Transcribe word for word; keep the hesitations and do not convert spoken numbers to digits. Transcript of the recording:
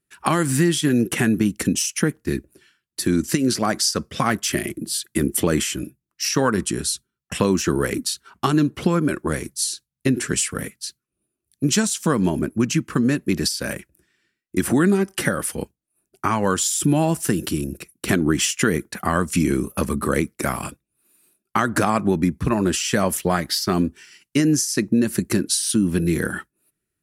Our vision can be constricted to things like supply chains, inflation, shortages, closure rates, unemployment rates, interest rates. And just for a moment, would you permit me to say, if we're not careful, our small thinking can restrict our view of a great God. Our God will be put on a shelf like some insignificant souvenir.